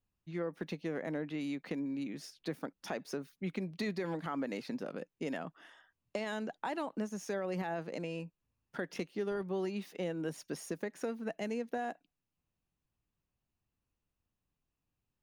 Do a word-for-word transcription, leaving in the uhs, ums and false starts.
your particular energy, you can use different types of, you can do different combinations of it, you know. And I don't necessarily have any particular belief in the specifics of the, any of that.